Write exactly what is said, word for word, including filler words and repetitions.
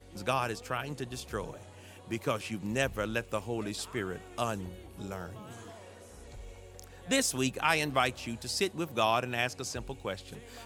God is trying to destroy because you've never let the Holy Spirit unlearn you. This week, I invite you to sit with God and ask a simple question.